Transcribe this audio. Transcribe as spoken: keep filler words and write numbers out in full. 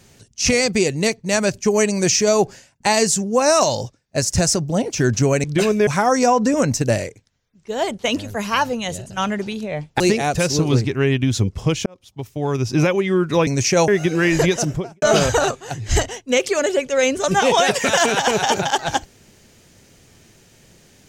champion Nick Nemeth joining the show, as well as Tessa Blanchard joining. Doing their- How are y'all doing today? Good. Thank you for having us. Yeah. It's an honor to be here. I think Absolutely. Tessa was getting ready to do some push-ups before this. Is that what you were like? The show. Getting ready to get some push uh. Nick, you want to take the reins on that one?